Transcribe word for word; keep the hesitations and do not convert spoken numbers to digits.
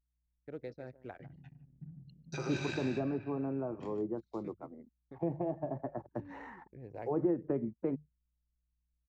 Creo que eso es clave. Sí, porque a mí ya me suenan las rodillas cuando camino. Exacto. Oye, te, te